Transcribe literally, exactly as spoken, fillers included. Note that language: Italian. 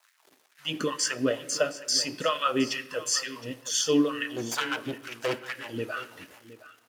Di conseguenza si trova vegetazione solo nelle zone più protette delle valli.